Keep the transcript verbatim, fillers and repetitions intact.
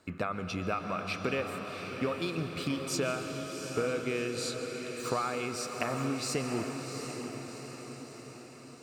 damage you that much. But if you're eating pizza, burgers, fries every single